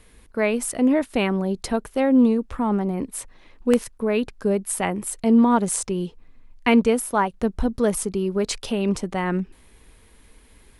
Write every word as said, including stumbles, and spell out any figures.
Grace and her family took their new prominence with great good sense and modesty, and disliked the publicity which came to them.